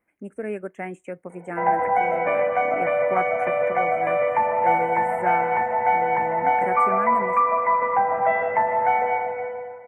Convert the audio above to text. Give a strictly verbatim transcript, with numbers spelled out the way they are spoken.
Niektóre jego części odpowiedzialne, takie jak płat przedczołowy, za racjonalne myślenie.